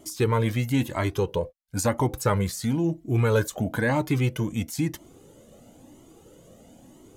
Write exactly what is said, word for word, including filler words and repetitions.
ste mali vidieť aj toto. Za kopcami silu, umeleckú kreativitu i cit